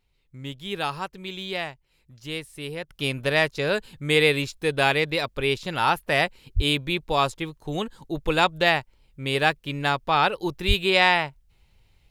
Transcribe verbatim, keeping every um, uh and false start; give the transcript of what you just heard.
मिगी राहत मिली ऐ जे सेह्‌त केंदरै च मेरे रिश्तेदारै दे अपरेशन आस्तै एबी पाजटिव खून उपलब्ध ऐ। मेरा किन्ना भार उतरी गेआ ऐ।